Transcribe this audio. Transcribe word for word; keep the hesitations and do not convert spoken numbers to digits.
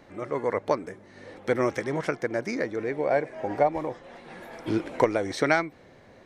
No es lo que corresponde, pero no tenemos alternativa. Yo le digo, a ver, pongámonos con la visión amplia.